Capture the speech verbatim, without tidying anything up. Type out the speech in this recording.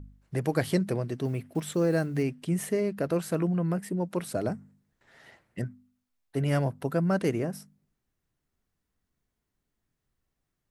de poca gente, ponte tú, mis cursos eran de quince catorce alumnos máximo por sala. en- Teníamos pocas materias.